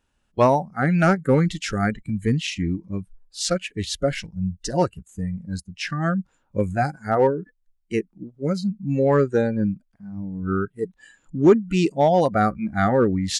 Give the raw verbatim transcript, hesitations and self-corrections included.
Well, I'm not going to try to convince you of such a special and delicate thing as the charm of that hour. It wasn't more than an hour. It would be all about an hour we